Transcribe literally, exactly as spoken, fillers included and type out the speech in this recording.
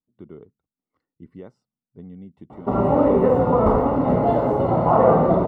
to do it? If yes, then you need to tune in.